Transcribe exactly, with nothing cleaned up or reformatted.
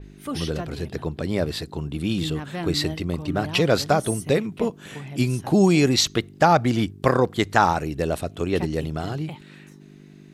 uno della presente compagnia avesse condiviso quei sentimenti, ma c'era stato un tempo in cui i rispettabili proprietari della fattoria degli animali